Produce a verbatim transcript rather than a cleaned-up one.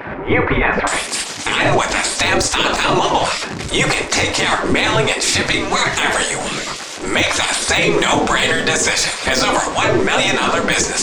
U P S rates. And with the Stamps dot com mobile app, you can take care of mailing and shipping wherever you want. Make the same no-brainer decision as over one million other businesses.